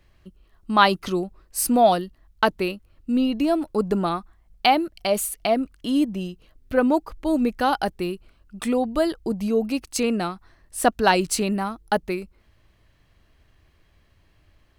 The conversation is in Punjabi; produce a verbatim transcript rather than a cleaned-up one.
ਮਾਈਕਰੋ, ਸਮਾਲ ਅਤੇ medium ਉੱਦਮਾਂ M S M E ਦੀ ਪ੍ਰਮੁੱਖ ਭੂਮਿਕਾ ਅਤੇ ਗਲੋਬਲ ਉਦਯੋਗਿਕ ਚੇਨਾਂ, ਸਪਲਾਈ ਚੇਨਾਂ ਅਤੇ